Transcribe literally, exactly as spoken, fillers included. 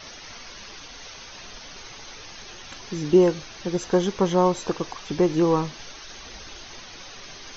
сбер расскажи пожалуйста как у тебя дела